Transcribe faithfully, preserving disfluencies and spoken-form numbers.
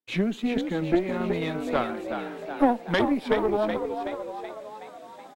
Juicy as can be on the inside. Oh, maybe so little.